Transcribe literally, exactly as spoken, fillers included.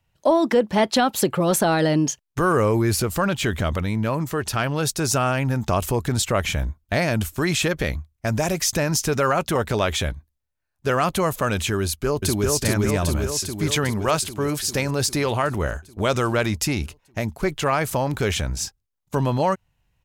All good pet shops across Ireland. Burrow is a furniture company known for timeless design and thoughtful construction, and free shipping, and that extends to their outdoor collection. Their outdoor furniture is built to withstand the elements, featuring rust-proof stainless steel hardware, weather-ready teak, and quick-dry foam cushions. For Memorial